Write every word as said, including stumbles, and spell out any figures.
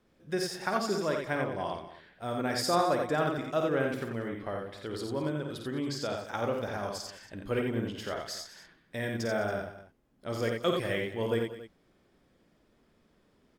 this house is like kind of long. Um, and I saw like down at the other end from where we parked, there was a woman that was bringing stuff out of the house and putting it into trucks. And uh, I was like, okay, well, they